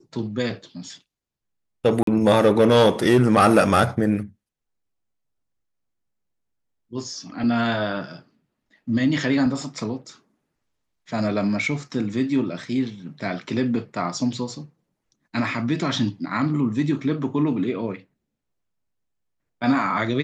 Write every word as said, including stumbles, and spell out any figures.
طبات مثلا. طب والمهرجانات ايه اللي معلق معاك منه؟ بص انا بما اني خريج هندسه اتصالات، فانا لما شفت الفيديو الاخير بتاع الكليب بتاع عصام صاصا، انا حبيته عشان عامله الفيديو كليب كله بالاي اي. انا عجبتني